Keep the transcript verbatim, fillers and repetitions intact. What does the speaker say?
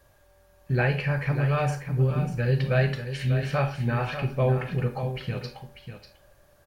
Leica-Kameras wurden weltweit vielfach nachgebaut oder kopiert.